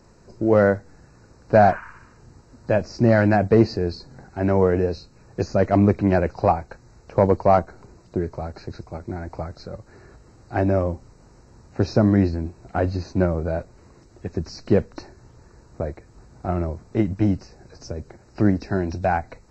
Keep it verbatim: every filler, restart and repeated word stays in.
where that that snare and that bass is, I know where it is. It's like I'm looking at a clock, twelve o'clock, three o'clock, six o'clock, nine o'clock. So I know, for some reason, I just know that if it's skipped, like, I don't know, eight beats, it's like three turns back.